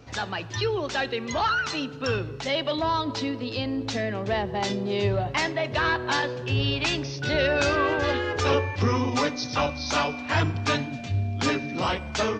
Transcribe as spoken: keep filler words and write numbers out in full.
Now my jewels are the Moxie Boo. They belong to the Internal Revenue, and they've got us eating stew. The Pruitts of Southampton live like the